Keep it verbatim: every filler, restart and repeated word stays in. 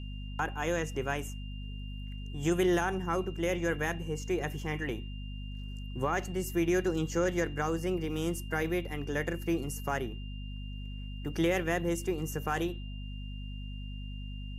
or iOS device. You will learn how to clear your web history efficiently. Watch this video to ensure your browsing remains private and clutter-free in Safari. To clear web history in Safari,